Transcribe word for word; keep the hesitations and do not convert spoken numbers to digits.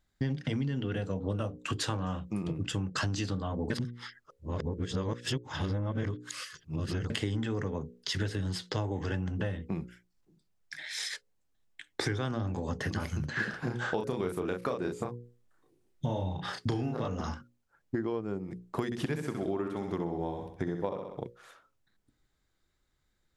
에미넴 노래가 워낙 좋잖아. 음. 좀 간지도 나고. 그래서 뭐 그러다가 가상하베로 뭐 개인적으로 막 집에서 연습도 하고 그랬는데 음. 불가능한 것 같아 나는. 어떤 거였어? 랩 가드였어? 어 너무 빨라. 그거는 거의 기네스북 오를 정도로 막 되게 막